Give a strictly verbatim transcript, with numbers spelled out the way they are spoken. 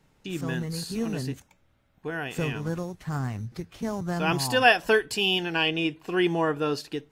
So many humans, where I so am. little time to kill them So I'm all. still at thirteen, and I need three more of those to get